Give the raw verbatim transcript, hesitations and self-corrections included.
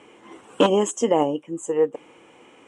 It is today considered the